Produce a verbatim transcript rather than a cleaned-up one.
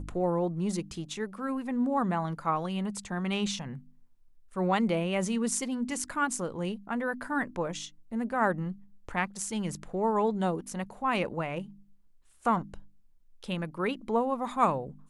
poor old music teacher grew even more melancholy in its termination. For one day, as he was sitting disconsolately under a currant bush in the garden, practicing his poor old notes in a quiet way, thump came a great blow of a hoe